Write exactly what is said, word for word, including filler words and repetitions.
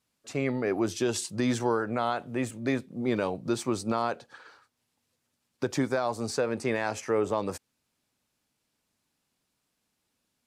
team, it was just, these were not, these, these, you know, this was not the two thousand seventeen Astros on the